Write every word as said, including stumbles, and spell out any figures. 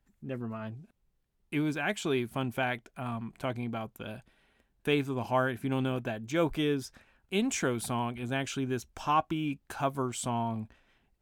Never mind. It was actually, fun fact, um, talking about the Faith of the Heart. If you don't know what that joke is, intro song is actually this poppy cover song